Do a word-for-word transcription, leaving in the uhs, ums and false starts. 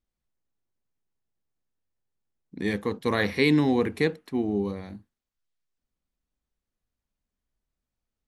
إيه، كنتوا رايحين وركبت و...